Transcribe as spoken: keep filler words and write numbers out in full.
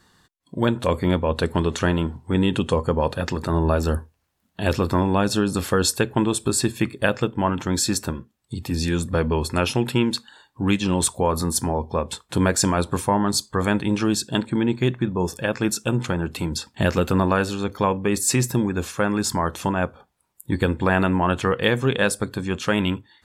When talking about Taekwondo training, we need to talk about Athlete Analyzer. Athlete Analyzer is the first Taekwondo-specific athlete monitoring system. It is used by both national teams, regional squads and small clubs to maximize performance, prevent injuries and communicate with both athletes and trainer teams. Athlete Analyzer is a cloud-based system with a friendly smartphone app. You can plan and monitor every aspect of your training